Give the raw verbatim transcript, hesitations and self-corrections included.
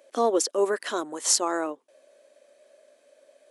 Thal was overcome with sorrow.